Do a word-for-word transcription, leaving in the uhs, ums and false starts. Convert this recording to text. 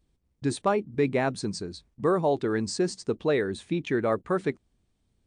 Despite big absences, Berhalter insists the players featured are perfect.